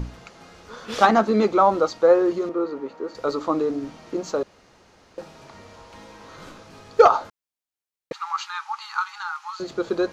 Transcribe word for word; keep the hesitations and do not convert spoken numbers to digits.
Keiner will mir glauben, dass Bell hier ein Bösewicht ist. Also von den Inside. Ja. Nochmal schnell, wo die Arena, wo sie sich befindet.